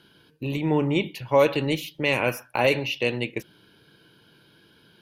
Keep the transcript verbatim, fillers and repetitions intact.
Limonit heute nicht mehr als eigenständiges